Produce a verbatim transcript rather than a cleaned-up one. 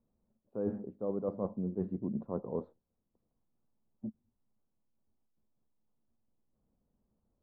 Das heißt, ich glaube, das macht einen richtig guten Tag aus.